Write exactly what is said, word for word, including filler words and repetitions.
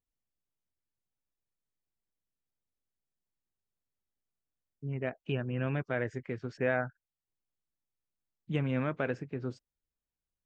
Mira, y a mí no me parece que eso sea, y a mí no me parece que eso